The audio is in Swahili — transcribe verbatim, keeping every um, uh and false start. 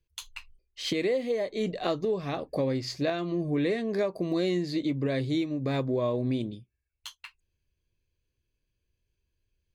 Sherehe ya Eid Adhuha kwa Waislamu hulenga kumwenzi Ibrahimu, babu wa waumini.